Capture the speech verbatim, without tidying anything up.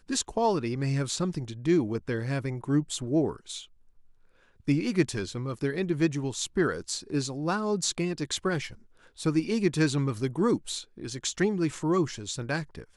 This quality may have something to do with their having groups' wars. The egotism of their individual spirits is allowed scant expression, so the egotism of the groups is extremely ferocious and active.